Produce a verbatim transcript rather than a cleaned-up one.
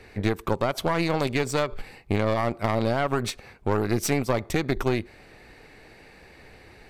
difficult. That's why he only gives up, you know, on, on average, or it seems like typically